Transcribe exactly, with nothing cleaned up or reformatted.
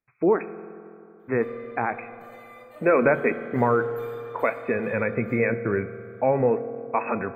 force this action? No, that's a smart question, and I think the answer is almost one hundred